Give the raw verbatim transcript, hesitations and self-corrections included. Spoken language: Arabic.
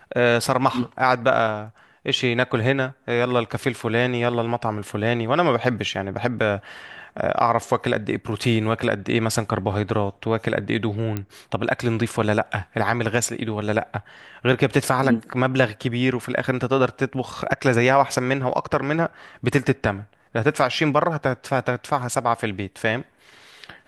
آه، صرمحة قاعد بقى. ايش ناكل هنا، يلا الكافيه الفلاني، يلا المطعم الفلاني. وانا ما بحبش يعني، بحب آه، اعرف واكل قد ايه بروتين، واكل قد ايه مثلا كربوهيدرات، واكل قد ايه دهون. طب الاكل نظيف ولا لا، العامل غاسل ايده ولا لا. غير كده بتدفع مم. لك مبلغ كبير، وفي الاخر انت تقدر تطبخ اكله زيها واحسن منها واكتر منها بتلت الثمن. اللي هتدفع عشرين بره هتدفع هتدفعها سبعة في البيت، فاهم؟